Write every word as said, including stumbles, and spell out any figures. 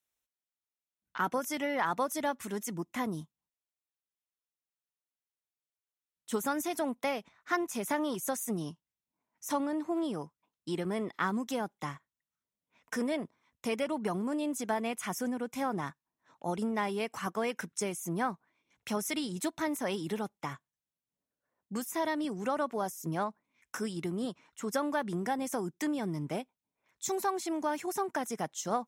아버지를 아버지라 부르지 못하니. 조선 세종 때 한 재상이 있었으니 성은 홍이요 이름은 아무개였다. 그는 대대로 명문인 집안의 자손으로 태어나 어린 나이에 과거에 급제했으며 벼슬이 이조판서에 이르렀다. 뭇사람이 우러러 보았으며 그 이름이 조정과 민간에서 으뜸이었는데 충성심과 효성까지 갖추어